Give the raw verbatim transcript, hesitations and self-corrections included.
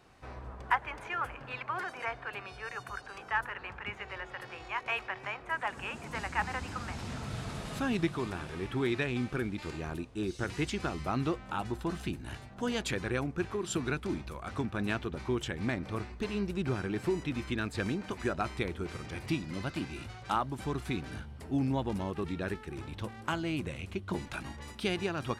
Attenzione, il volo diretto alle migliori opportunità per le imprese della Sardegna è in partenza dal gate della Camera di Commercio. Fai decollare le tue idee imprenditoriali e partecipa al bando Hub for Fin. Puoi accedere a un percorso gratuito accompagnato da coach e mentor per individuare le fonti di finanziamento più adatte ai tuoi progetti innovativi. Hub for Fin, un nuovo modo di dare credito alle idee che contano. Chiedi alla tua